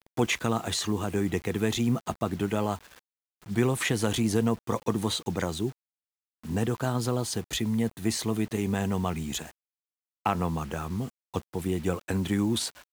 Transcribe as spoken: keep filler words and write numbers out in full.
Počkala, až sluha dojde ke dveřím a pak dodala, bylo vše zařízeno pro odvoz obrazu? Nedokázala se přimět vyslovit jméno malíře. Ano, madam, odpověděl Andrews